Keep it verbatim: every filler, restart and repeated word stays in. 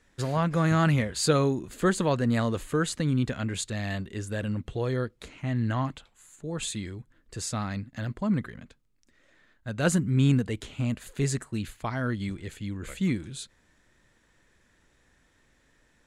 There's a lot going on here. So first of all, Daniela, the first thing you need to understand is that an employer cannot force you to sign an employment agreement. That doesn't mean that they can't physically fire you if you refuse.